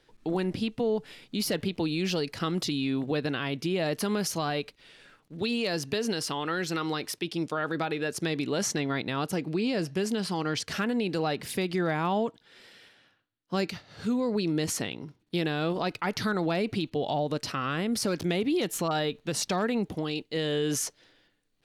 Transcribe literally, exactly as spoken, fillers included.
When people, you said people usually come to you with an idea, it's almost like we as business owners, and I'm like speaking for everybody that's maybe listening right now, it's like we as business owners kind of need to like figure out like, who are we missing? You know, like I turn away people all the time. So it's maybe it's like the starting point is